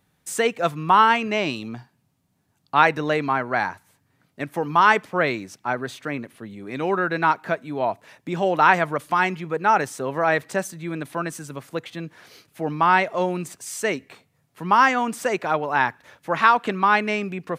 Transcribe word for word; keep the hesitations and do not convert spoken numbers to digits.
sake of my name, I delay my wrath, and for my praise I restrain it for you, in order to not cut you off. Behold, I have refined you, but not as silver. I have tested you in the furnaces of affliction for my own sake. For my own sake I will act. For how can my name be profaned